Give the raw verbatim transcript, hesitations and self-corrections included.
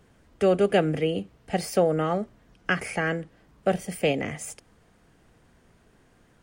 dod o Gymru, personol, allan, wrth y ffenest.